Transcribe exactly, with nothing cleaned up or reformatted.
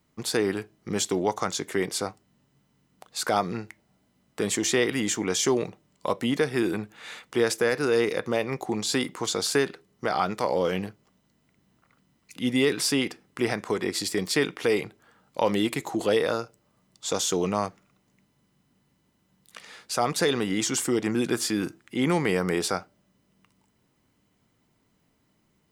samtale med store konsekvenser. Skammen, den sociale isolation og bitterheden blev erstattet af, at manden kunne se på sig selv med andre øjne. Ideelt set blev han på et eksistentielt plan, om ikke kureret, så sundere. Samtalen med Jesus førte imidlertid endnu mere med sig.